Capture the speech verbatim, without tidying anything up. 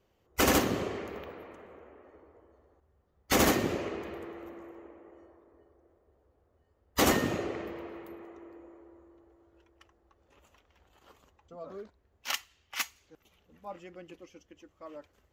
Przeładuj. Bardziej będzie troszeczkę cię pchał jak